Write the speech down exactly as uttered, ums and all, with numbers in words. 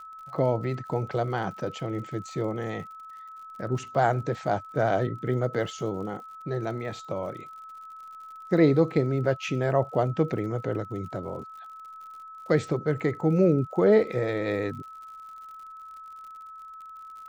Covid conclamata, cioè un'infezione ruspante fatta in prima persona nella mia storia. Credo che mi vaccinerò quanto prima per la quinta volta. Questo perché comunque eh,